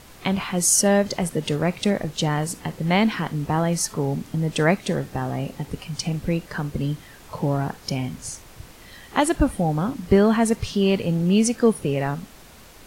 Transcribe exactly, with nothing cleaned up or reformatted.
and has served as the director of jazz at the Manhattan Ballet School and the director of ballet at the contemporary company Cora Dance. As a performer, Bill has appeared in musical theatre